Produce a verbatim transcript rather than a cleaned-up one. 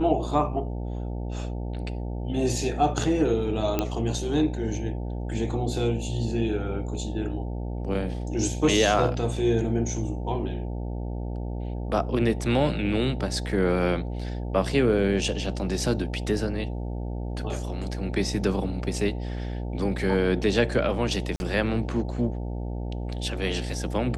Non, rarement. Ok. Mais c'est après euh, la, la première semaine que j'ai que j'ai commencé à l'utiliser euh, quotidiennement. Ouais. Je sais pas Mais il y si ça a. t'a fait la même chose ou pas, mais Bah, honnêtement, non, parce que. euh, bah, après, euh, j'a- j'attendais ça depuis des années, de ouais. pouvoir monter mon P C, d'avoir mon P C. Donc, euh, déjà qu'avant, j'étais vraiment beaucoup. J'avais, je restais vraiment